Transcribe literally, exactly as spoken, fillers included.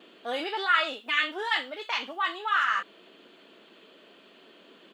เอ้ยไม่เป็นไรงานเพื่อนไม่ได้แต่งทุกวันนี่หว่า